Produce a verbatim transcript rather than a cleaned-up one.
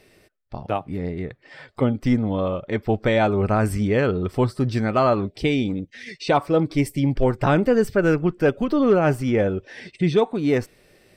Pau, da. e, e. Continuă epopeea lui Raziel, fostul general al lui Kane, și aflăm chestii importante despre trecutul lui Raziel. Și jocul este